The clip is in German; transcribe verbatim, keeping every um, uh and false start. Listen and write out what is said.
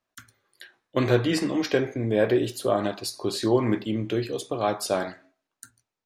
Unter diesen Umständen werde ich zu einer Diskussion mit ihm durchaus bereit sein.